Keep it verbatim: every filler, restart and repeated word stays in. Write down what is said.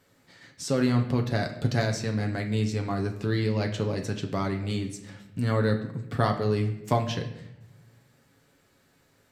Sodium, pota- potassium, and magnesium are the three electrolytes that your body needs in order to properly function.